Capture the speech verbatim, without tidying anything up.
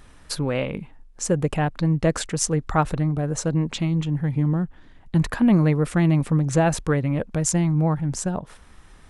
"Sway," said the captain, dexterously profiting by the sudden change in her humor, and cunningly refraining from exasperating it by saying more himself.